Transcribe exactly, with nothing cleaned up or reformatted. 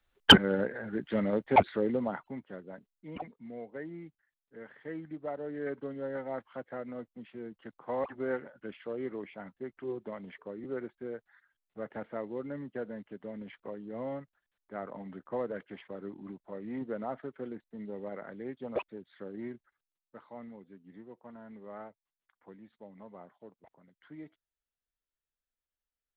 جنایات اسرائیل رو محکوم کردن. این موقعی خیلی برای دنیای غرب خطرناک میشه که کار به قشرهای روشنفکر و دانشگاهی برسه و تصور نمیکردن که دانشگاهیان در آمریکا و در کشور اروپایی به نفع فلسطین و بر علیه جنایات اسرائیل بخوان موضع‌گیری بکنن و پلیس با اونا برخورد بکنه. توی